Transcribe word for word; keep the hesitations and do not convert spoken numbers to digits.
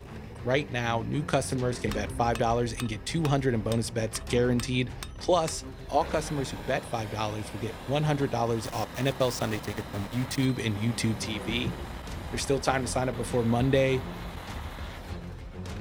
Right now, new customers can bet five dollars and get two hundred in bonus bets guaranteed. Plus, all customers who bet five dollars will get one hundred dollars off N F L Sunday Ticket from YouTube and YouTube T V. There's still time to sign up before Monday.